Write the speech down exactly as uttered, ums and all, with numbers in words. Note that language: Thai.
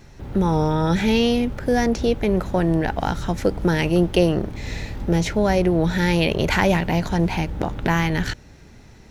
หมอให้เพื่อนที่เป็นคนแบบว่าเขาฝึกมาเก่งๆมาช่วยดูให้อะไรอย่างนี้ถ้าอยากได้คอนแทคบอกได้นะคะ